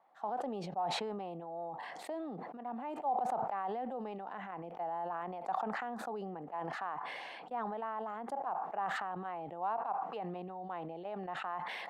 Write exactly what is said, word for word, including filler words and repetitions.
เขาก็จะมีเฉพาะชื่อเมนูซึ่งมันทำให้ตัวประสบการณ์เลือกดูเมนูอาหารในแต่ละร้านเนี่ยจะค่อนข้างสวิงเหมือนกันค่ะอย่างเวลาร้านจะปรับราคาใหม่หรือว่าปรับเปลี่ยนเมนูใหม่ในเล่มนะคะ